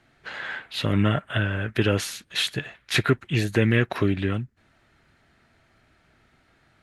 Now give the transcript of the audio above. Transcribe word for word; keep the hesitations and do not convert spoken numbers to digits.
Sonra e, biraz işte çıkıp izlemeye koyuluyorsun.